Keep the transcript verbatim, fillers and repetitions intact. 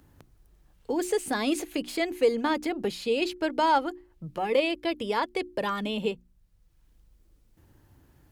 उस science fiction फिल्मा च बशेश प्रभाव बड़े घटिया ते पराने हे।